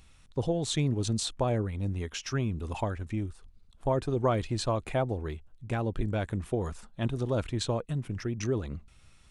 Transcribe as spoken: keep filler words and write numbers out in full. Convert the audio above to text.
The whole scene was inspiring in the extreme to the heart of youth. Far to the right he saw cavalry galloping back and forth, and to the left he saw infantry drilling.